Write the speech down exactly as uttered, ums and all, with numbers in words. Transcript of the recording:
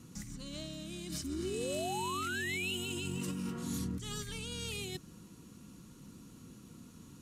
Saves me.